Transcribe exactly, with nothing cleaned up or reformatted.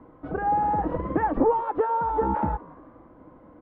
Explode!